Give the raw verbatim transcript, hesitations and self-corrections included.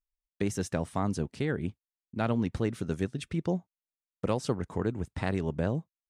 Bassist Alfonso Carey not only played for the Village People, but also recorded with Patti LaBelle